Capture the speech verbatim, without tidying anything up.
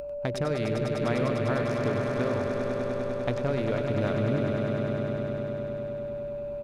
I tell you, my own heart stood still. I tell you, I did not move.